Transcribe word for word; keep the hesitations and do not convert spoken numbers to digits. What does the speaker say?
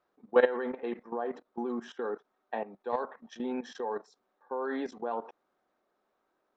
wearing a bright blue shirt and dark jean shorts, hurries well